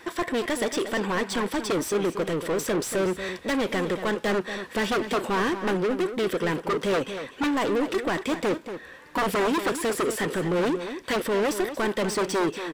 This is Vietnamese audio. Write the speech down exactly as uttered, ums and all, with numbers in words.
Phát huy các giá trị văn hóa trong phát triển du lịch của thành phố Sầm Sơn đang ngày càng được quan tâm và hiện thực hóa bằng những bước đi việc làm cụ thể, mang lại những kết quả thiết thực. Cùng với việc xây dựng sản phẩm mới, thành phố rất quan tâm duy trì